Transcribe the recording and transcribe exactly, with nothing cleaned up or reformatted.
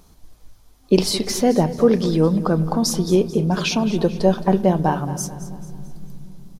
Il succède à Paul Guillaume comme conseiller et marchand du docteur Albert Barnes.